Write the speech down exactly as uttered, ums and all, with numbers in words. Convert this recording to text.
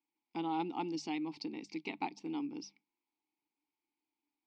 And I'm, I'm the same often. It's to get back to the numbers.